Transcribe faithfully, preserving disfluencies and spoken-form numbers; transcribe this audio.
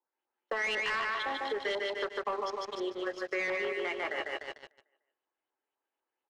The reaction to this proposed scheme was very negative.